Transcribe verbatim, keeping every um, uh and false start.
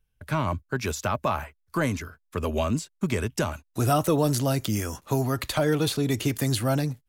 or just stop by. Grainger, for the ones who get it done. Without the ones like you, who work tirelessly to keep things running,